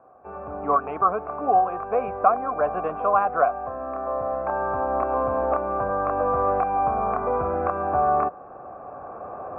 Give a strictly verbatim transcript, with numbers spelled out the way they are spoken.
Your neighborhood school is based on your residential address.